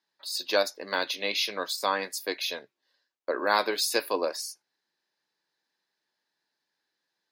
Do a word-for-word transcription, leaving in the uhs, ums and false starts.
to suggest imagination or science fiction, but rather syphilis.